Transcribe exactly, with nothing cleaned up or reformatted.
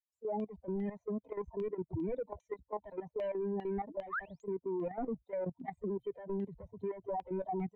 Si antes tenías siempre de salir el primero por ser poca relación al mar de alta resolutividad, esto va a significar un dispositivo que va a tener a más de